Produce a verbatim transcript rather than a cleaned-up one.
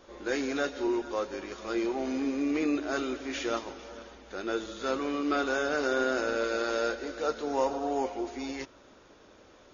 ليلة القدر خير من ألف شهر تنزل الملائكة والروح فيها